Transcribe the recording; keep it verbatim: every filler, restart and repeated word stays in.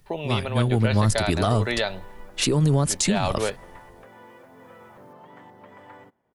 พรุ่งนี้มันวันหยุดราชการนะรู้หรือยังShe only wants to love